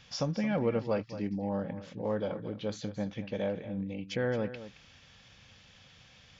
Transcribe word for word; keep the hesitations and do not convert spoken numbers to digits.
Something I would have liked to do more in Florida would just have been to get out in nature. Like